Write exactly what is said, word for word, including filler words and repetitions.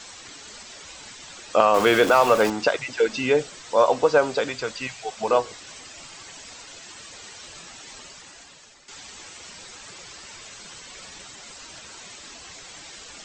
Ờ, về Việt Nam là thành Chạy đi chờ chi ấy. Ờ, ông có xem Chạy đi chờ chi một một không?